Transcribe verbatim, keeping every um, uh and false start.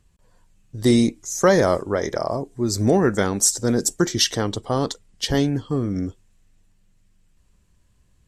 The Freya radar was more advanced than its British counterpart, Chain Home.